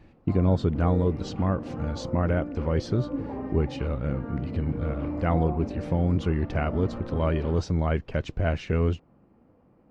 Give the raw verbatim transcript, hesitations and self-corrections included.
You can also download the smart uh, smart app devices, which uh, you can uh, download with your phones or your tablets, which allow you to listen live, catch past shows,